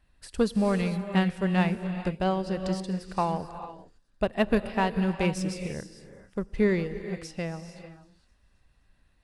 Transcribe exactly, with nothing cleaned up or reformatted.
'Twas morning, and for night the bells at distance called, but epoch had no basis here, for period exhaled.